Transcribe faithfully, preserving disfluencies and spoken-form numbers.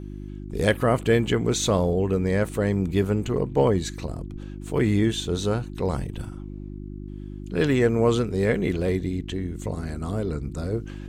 The aircraft engine was sold and the airframe given to a boys' club for use as a glider. Lillian wasn't the only lady to fly an island, though.